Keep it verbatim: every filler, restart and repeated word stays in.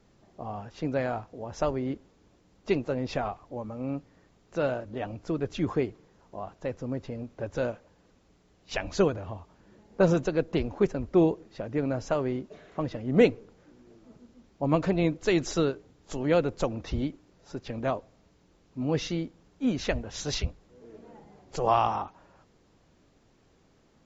啊，现在啊，我稍微见证一下我们这两周的聚会啊，在主面前的这享受的哈。但是这个点非常多，小弟兄呢稍微放享一面。我们看见这一次主要的总题是讲到摩西异象的实行。主啊，